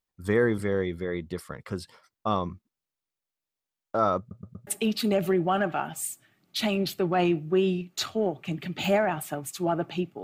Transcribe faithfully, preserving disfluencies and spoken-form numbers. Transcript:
Very, very, very different. Because um, uh, each and every one of us change the way we talk and compare ourselves to other people.